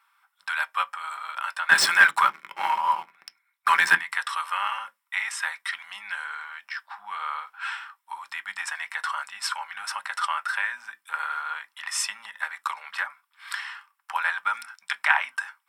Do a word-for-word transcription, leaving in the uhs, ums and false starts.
de la pop euh, internationale, quoi, en, dans les années quatre-vingts, et ça culmine euh, du coup euh, au début des années quatre-vingt-dix, où en dix-neuf cent quatre-vingt-treize, euh, il signe avec Columbia pour l'album The Guide,